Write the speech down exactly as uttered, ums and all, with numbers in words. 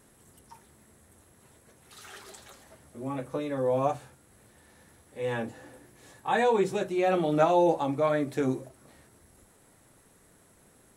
We want to clean her off. And I always let the animal know I'm going to